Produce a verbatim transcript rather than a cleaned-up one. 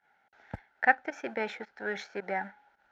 Как ты себя чувствуешь себя?